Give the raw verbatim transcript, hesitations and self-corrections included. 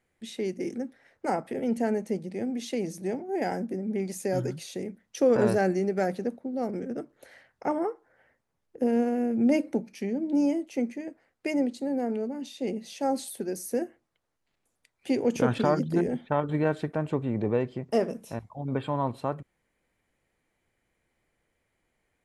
bir şey değilim. Ne yapıyorum? İnternete giriyorum, bir şey izliyorum. O yani benim Hı hı. bilgisayardaki şeyim. Çoğu Evet. özelliğini belki de kullanmıyorum. Ama e, MacBook'cuyum. Niye? Çünkü benim için önemli olan şey şarj süresi. Ki o Yani çok iyi şarjı, gidiyor. şarjı gerçekten çok iyi gidiyor. Belki Evet. yani on beş on altı saat